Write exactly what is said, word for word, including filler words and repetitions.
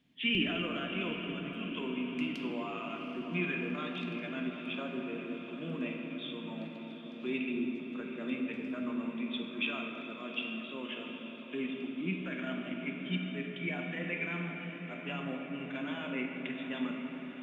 Sì, allora io prima di tutto vi invito a seguire le pagine, i canali ufficiali del comune, che sono quelli praticamente che danno la notizia ufficiale per le pagine social Facebook, Instagram, e chi, per chi ha Telegram abbiamo un canale che si chiama